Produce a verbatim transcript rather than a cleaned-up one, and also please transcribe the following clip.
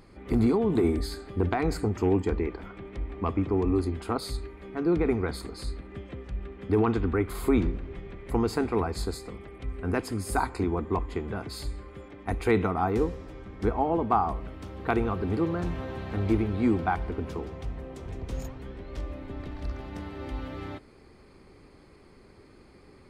In the old days, the banks controlled your data, but people were losing trust and they were getting restless. They wanted to break free from a centralized system, and that's exactly what blockchain does. At Trade dot i o, we're all about cutting out the middlemen and giving you back the control.